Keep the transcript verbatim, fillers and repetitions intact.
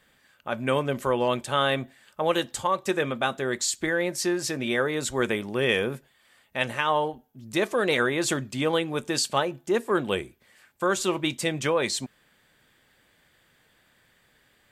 I've known them for a long time. I want to talk to them about their experiences in the areas where they live and how different areas are dealing with this fight differently. First, it'll be Tim Joyce.